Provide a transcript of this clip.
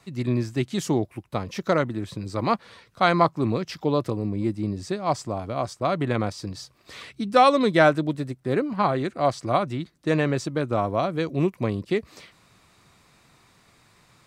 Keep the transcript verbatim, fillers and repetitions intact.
dilinizdeki soğukluktan çıkarabilirsiniz ama kaymaklı mı, çikolatalı mı yediğinizi asla ve asla bilemezsiniz. İddialı mı geldi bu dediklerim? Hayır, asla değil. Denemesi bedava ve unutmayın ki